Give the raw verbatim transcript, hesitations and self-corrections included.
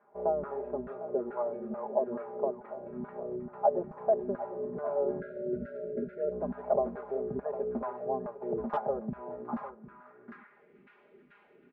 Trying to make something similar, you know, other content. I just expected uh, to hear something about the game related from one of the thirty